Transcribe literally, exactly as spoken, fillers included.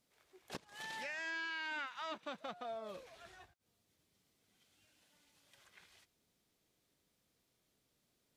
Yeah! Oh!